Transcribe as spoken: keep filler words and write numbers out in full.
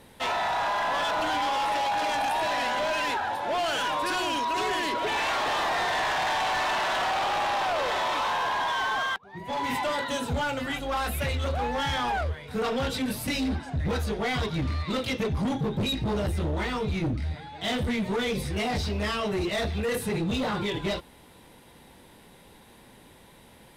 Before we start this round, the reason why I say look around, because I want you to see what's around you. Look at the group of people that's around you. Every race, nationality, ethnicity, we out here together.